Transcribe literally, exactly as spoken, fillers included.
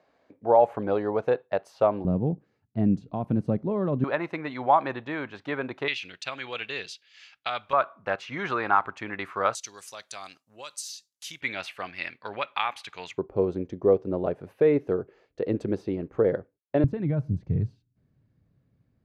we're all familiar with it at some level. And often it's like, Lord, I'll do anything that you want me to do. Just give indication or tell me what it is. Uh, but that's usually an opportunity for us to reflect on what's keeping us from him or what obstacles we're posing to growth in the life of faith or to intimacy and prayer. And in Saint Augustine's case,